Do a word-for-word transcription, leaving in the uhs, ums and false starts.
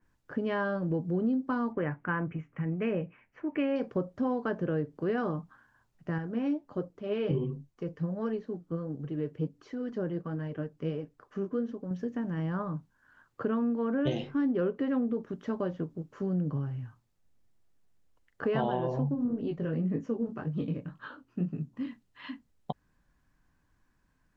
그냥 뭐 모닝빵하고 약간 비슷한데 속에 버터가 들어있고요. 그다음에 겉에 음, 이제 덩어리 소금, 우리 왜 배추 절이거나 이럴 때 굵은 소금 쓰잖아요. 그런 거를 네. 한 열 개 정도 붙여가지고 구운 거예요. 그야말로 어, 소금이 들어있는 소금빵이에요.